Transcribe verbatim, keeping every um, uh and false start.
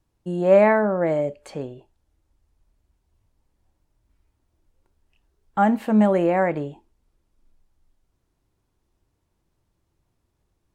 Unfamiliarity. Unfamiliarity.